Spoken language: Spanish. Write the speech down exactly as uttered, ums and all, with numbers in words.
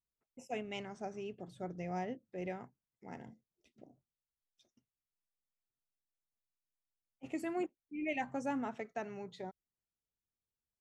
Soy menos así, por suerte igual, pero bueno, tipo, es que soy muy sensible y las cosas me afectan mucho.